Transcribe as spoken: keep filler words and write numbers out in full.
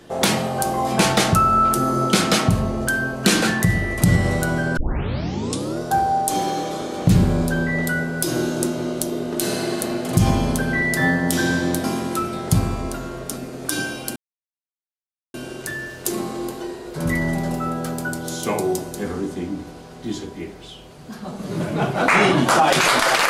So everything disappears.